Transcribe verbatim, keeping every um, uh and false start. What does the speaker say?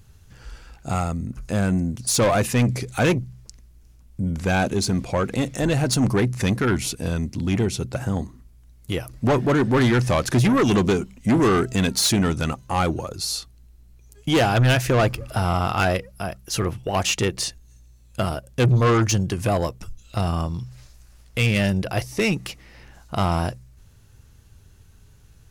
Um, and so I think I think that is in part, and, and it had some great thinkers and leaders at the helm. Yeah. What what are what are your thoughts? Because you were a little bit you were in it sooner than I was. Yeah, I mean, I feel like uh, I I sort of watched it uh, emerge and develop, um, and I think uh,